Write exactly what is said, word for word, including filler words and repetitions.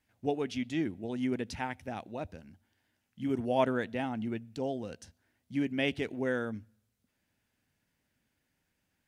What would you do? Well, you would attack that weapon. You would water it down. You would dull it. You would make it where